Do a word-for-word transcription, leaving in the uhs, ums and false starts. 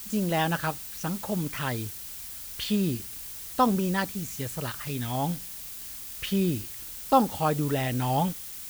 จริงแล้วนะครับสังคมไทยพี่ต้องมีหน้าที่เสียสละให้น้องพี่ต้องคอยดูแลน้อง